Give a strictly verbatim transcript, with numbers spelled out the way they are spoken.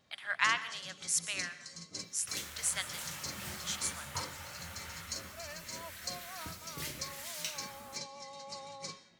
In her agony of despair, sleep descended. She slept.